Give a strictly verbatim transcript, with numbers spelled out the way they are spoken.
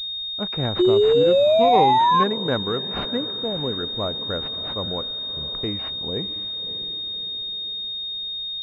A cast-off suit of clothes from any member of the snake family, replied Cresta somewhat impatiently.